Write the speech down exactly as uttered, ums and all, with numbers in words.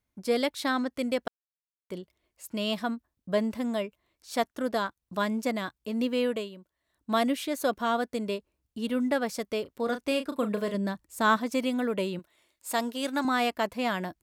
ജലക്ഷാമത്തിന്റെ പശ്ചാത്തലത്തിൽ സ്നേഹം, ബന്ധങ്ങൾ, ശത്രുത, വഞ്ചന എന്നിവയുടെയും മനുഷ്യസ്വഭാവത്തിന്റെ ഇരുണ്ട വശത്തെ പുറത്തേക്ക് കൊണ്ടുവരുന്ന സാഹചര്യങ്ങളുടെയും സങ്കീർണ്ണമായ കഥയാണ്